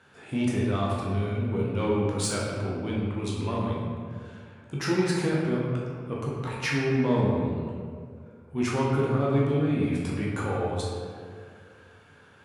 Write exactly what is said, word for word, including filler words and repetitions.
The heated afternoon, when no perceptible wind was blowing, the trees kept up a perpetual moan, which one could hardly believe to be caused